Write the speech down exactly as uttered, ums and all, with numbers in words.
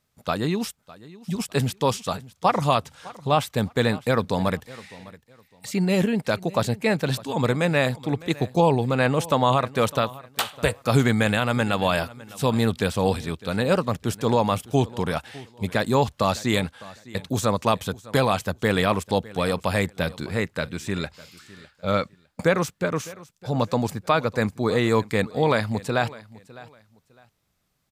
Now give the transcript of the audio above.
Ja just, just esimerkiksi tuossa parhaat lasten pelin erotuomarit, sinne ei ryntää kukaan sen kentälle. Se tuomari menee, tullut pikkukouluun, menee nostamaan hartioista, Pekka hyvin menee, aina mennä vaan ja se on minuutti ja se on ohi juttu. Ne erotuomarit pystyy luomaan kulttuuria, mikä johtaa siihen, että useammat lapset pelaa sitä peliä alusta loppua ja jopa heittäytyy, heittäytyy sille. Ö, perus, perus hommat on musta, niin taikatemppuja ei oikein ole, mutta se lähtee.